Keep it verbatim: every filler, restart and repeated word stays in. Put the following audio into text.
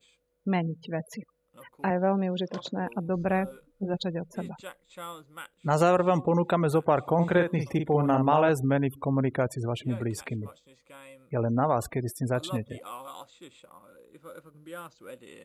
meniť veci. A je veľmi užitočné a dobré začať od seba. Na záver vám ponúkame zo pár konkrétnych tipov na malé zmeny v komunikácii s vašimi blízkymi. Je len na vás, kedy s tým začnete.